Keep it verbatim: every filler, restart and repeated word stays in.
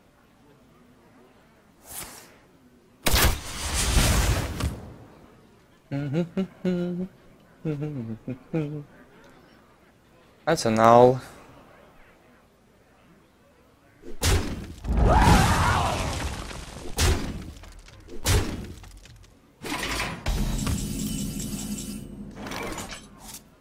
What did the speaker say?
That's an owl.